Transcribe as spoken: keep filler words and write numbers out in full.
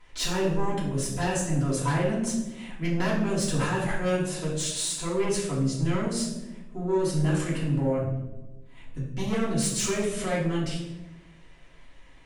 Childbert, who was based in those islands, remembers to have heard such stories from his nurse, who was an African born. But beyond a stray fragment,